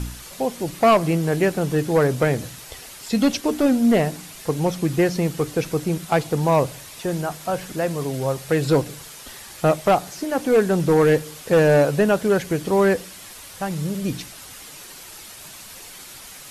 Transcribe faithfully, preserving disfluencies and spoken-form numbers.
ose Pavlin në letrën drejtuar Hebrejve. Si do të shpëtojmë ne, për të mos kujdesemi për këtë shpëtim aq të madh që na është lajmëruar prej Zotit. Pra, si natyra lëndore dhe natyra shpirtërore ka një ligj.